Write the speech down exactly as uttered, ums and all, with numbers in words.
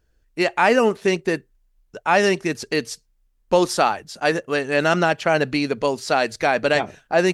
Yeah, I don't think that. I think it's it's both sides. I and I'm not trying to be the both sides guy, but I, I think